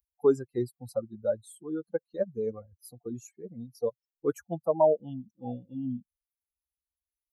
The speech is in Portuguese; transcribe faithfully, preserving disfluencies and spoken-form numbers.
coisa que é responsabilidade sua e outra que é dela. São coisas diferentes. Ó. Vou te contar uma, um, um,